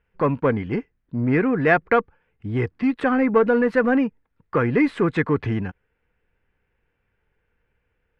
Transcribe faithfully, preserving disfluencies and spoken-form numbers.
कम्पनीले मेरो ल्यापटप यति चाँडै बदल्नेछ भनी कहिल्यै सोचेको थिइनँ।